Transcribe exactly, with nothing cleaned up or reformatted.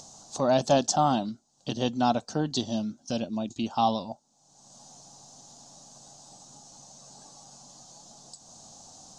for at that time it had not occurred to him that it might be hollow.